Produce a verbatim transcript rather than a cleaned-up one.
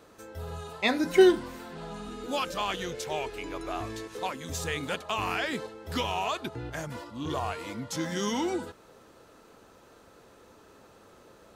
And the truth. What are you talking about? Are you saying that I, God, am lying to you?